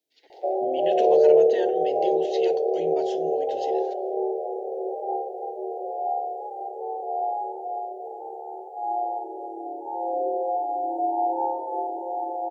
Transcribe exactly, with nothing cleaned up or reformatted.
Minutu bakar batean mendi guztiak oin batzuk mugitu ziren.